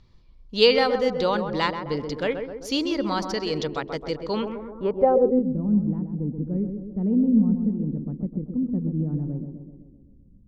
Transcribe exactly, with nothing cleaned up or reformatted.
ஏழாவது Don black பெல்ட்டுகள் senior master என்ற பட்டத்திற்கும், எட்டாவது டான் பிளாக் பெல்ட்டுகள் தலைமை மாஸ்டர் என்ற பட்டத்திற்கும் தகுதியானவை.